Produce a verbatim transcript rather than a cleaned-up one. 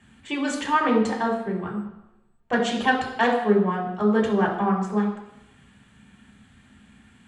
She was charming to everyone, but she kept everyone a little at arm's length.